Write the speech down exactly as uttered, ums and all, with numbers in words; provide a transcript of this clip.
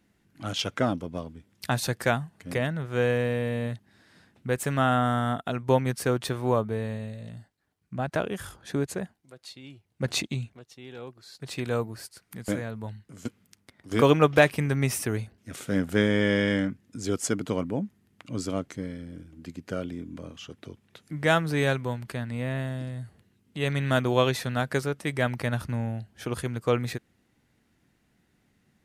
ההשקה בברבי. ההשקה, כן. כן, ובעצם האלבום יוצא עוד שבוע ב... מה התאריך שהוא יוצא? בתשיעי. בתשיעי. בתשיעי לאוגוסט. בתשיעי לאוגוסט יוצא האלבום. ו... ו... קוראים לו Back in the Mystery. יפה, וזה יוצא בתור אלבום? או זה רק דיגיטלי ברשתות? גם זה יהיה אלבום, כן. יהיה, יהיה מין מהדורה ראשונה כזאת, גם כי אנחנו שולחים לכל מי ש...